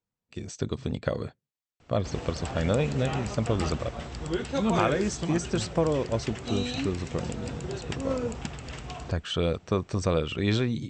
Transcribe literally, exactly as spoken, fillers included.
jakie z tego wynikały. Bardzo, bardzo fajne, no i, no i jest naprawdę zabawne. No, ale jest, jest też sporo osób, którym się to zupełnie nie spodobało. Także to, to zależy. Jeżeli